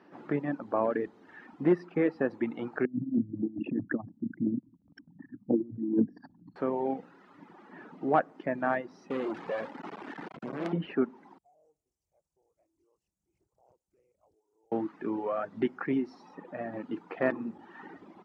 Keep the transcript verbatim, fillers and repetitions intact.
opinion about it. This case has been increasing in Malaysia drastically over the years. So, what can I say is that we should all play our role to uh, decrease and it can